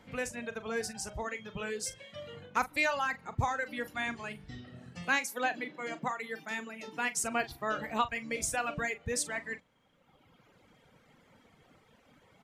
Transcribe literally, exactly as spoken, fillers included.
listening to the blues and supporting the blues. I feel like a part of your family. Thanks for letting me be a part of your family, and thanks so much for helping me celebrate this record.